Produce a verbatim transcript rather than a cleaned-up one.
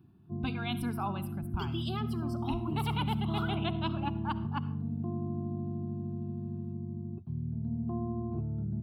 But your answer is always Chris Pine. But the answer is always Chris Pine.